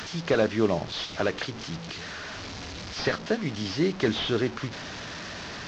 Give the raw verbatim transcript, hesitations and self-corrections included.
à la violence, à la critique. Certains lui disaient qu'elle serait plus